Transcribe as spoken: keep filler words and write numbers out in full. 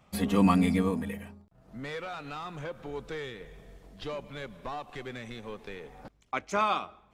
से जो मांगेंगे वो मिलेगा। मेरा नाम है पोते, जो अपने बाप के भी नहीं होते। अच्छा